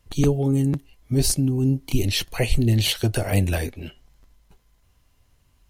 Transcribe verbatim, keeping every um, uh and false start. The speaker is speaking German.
Regierungen müssen nun die entsprechenden Schritte einleiten.